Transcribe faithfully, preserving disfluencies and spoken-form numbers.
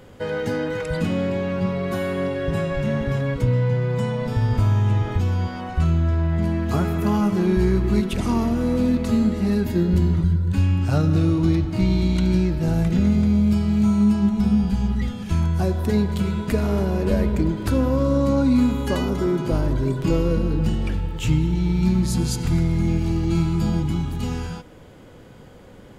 Our Father which art in heaven, hallowed be thy name. I thank you, God, I can call you Father by the blood Jesus gave.